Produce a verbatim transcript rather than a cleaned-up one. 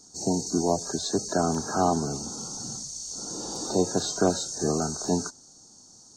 think you ought to sit down calmly, take a stress pill, and think